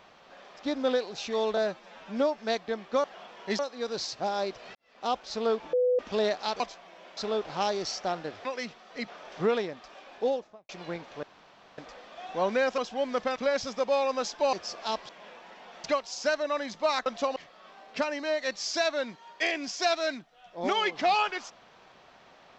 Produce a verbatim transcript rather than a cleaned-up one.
Give him a little shoulder, nutmegged him, got he's at the other side. Absolute play at absolute highest standard. Brilliant, old-fashioned wing play. Well, Nathos won the pen, places the ball on the spot. It's absolutely. He's got seven on his back, and Tom, can he make it seven in seven? Oh. No, he can't. It's